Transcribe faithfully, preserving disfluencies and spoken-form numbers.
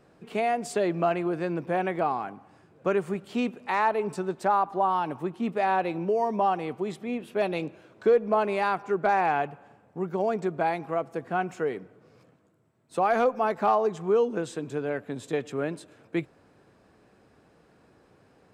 We can save money within the Pentagon, but if we keep adding to the top line, if we keep adding more money, if we keep spending good money after bad, we're going to bankrupt the country. So I hope my colleagues will listen to their constituents.